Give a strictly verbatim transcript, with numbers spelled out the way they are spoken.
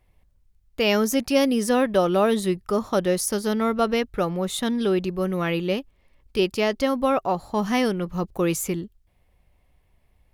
তেওঁ যেতিয়া নিজৰ দলৰ যোগ্য সদস্যজনৰ বাবে প্ৰমোশ্যন লৈ দিব নোৱাৰিলে তেতিয়া তেওঁ বৰ অসহায় অনুভৱ কৰিছিল।